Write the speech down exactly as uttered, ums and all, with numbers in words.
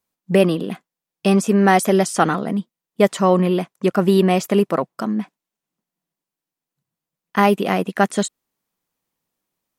Benille, ensimmäiselle sanalleni, ja Joanille, joka viimeisteli porukkamme. Äiti, äiti, katsos.